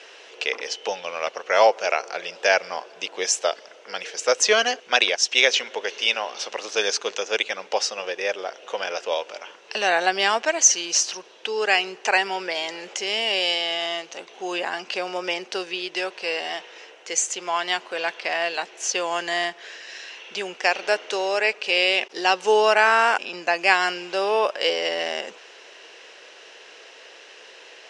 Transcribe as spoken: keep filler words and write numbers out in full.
che espongono la propria opera all'interno di questa manifestazione. Maria, spiegaci un pochettino, soprattutto agli ascoltatori che non possono vederla, com'è la tua opera. Allora, la mia opera si struttura in tre momenti, e, tra cui anche un momento video che testimonia quella che è l'azione di un cardatore che lavora indagando e